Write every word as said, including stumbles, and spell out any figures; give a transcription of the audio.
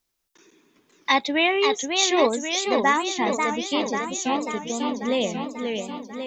At various shows, the band has dedicated a song to Tony Blair.